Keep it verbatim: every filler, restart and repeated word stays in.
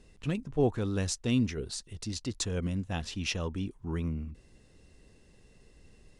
To make the porker less dangerous, it is determined that he shall be ringed.